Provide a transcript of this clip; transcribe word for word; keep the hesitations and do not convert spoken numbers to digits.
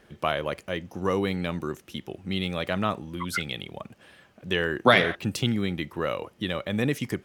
by like a growing number of people, meaning like I'm not losing anyone. They're, right. they're continuing to grow, you know, and then if you could